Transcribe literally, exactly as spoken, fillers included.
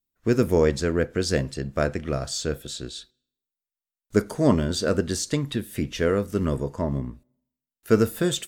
where the voids are represented by the glass surfaces. The corners are the distinctive feature of the Novocomum. For the first